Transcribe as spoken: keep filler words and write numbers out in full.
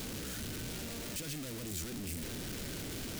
Judging by what he's written here,